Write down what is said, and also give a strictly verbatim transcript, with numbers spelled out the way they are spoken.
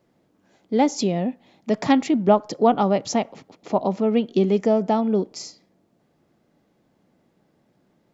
last year the country blocked one of our websites for offering illegal downloads